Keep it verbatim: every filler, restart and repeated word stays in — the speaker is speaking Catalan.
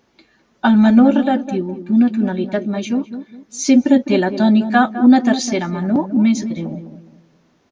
El menor relatiu d'una tonalitat major sempre té la tònica una tercera menor més greu.